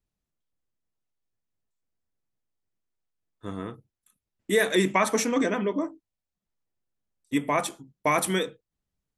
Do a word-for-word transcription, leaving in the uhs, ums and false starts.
हाँ हाँ। ये ये पांच क्वेश्चन हो गया ना हम लोग का? ये पांच, पांच में